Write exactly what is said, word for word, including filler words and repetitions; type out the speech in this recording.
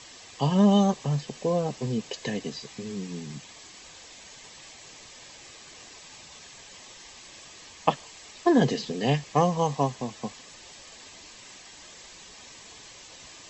ああ、あそこは、うん、行きたいです。うん。あ、そうなんですね。はあはあはあはあはあ。